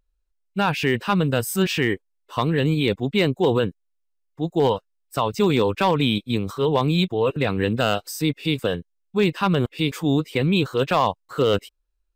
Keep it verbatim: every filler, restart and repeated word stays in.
那是他们的私事，旁人也不便过问。不过，早就有赵丽颖和王一博两人的 C P 粉为他们 P 出甜蜜合照，可